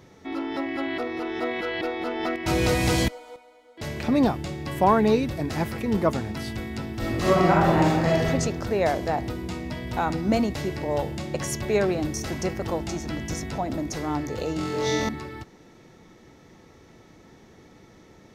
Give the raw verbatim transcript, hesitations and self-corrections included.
Coming up, foreign aid and African governance. It's pretty clear that um, many people experience the difficulties and the disappointment around the aid regime.